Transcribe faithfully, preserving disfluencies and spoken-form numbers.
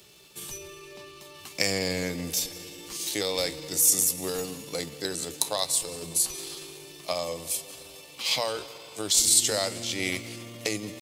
and feel like this is where like there's a crossroads of heart versus strategy, and